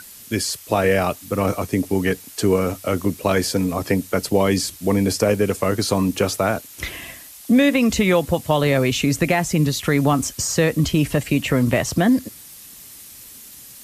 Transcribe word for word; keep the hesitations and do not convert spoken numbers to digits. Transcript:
this play out, but I, I think we'll get to a, a good place, and I think that's why he's wanting to stay there, to focus on just that. Moving to your portfolio issues, the gas industry wants certainty for future investment.